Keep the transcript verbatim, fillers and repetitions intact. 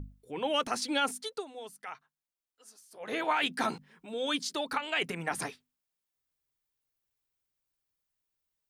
この私が好きと申すか。それはいかん。もう一度考えてみなさい。